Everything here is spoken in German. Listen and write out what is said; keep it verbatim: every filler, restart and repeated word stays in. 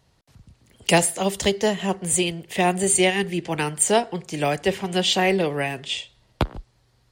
Gastauftritte hatten sie in Fernsehserien wie "Bonanza" und "Die Leute von der Shiloh Ranch".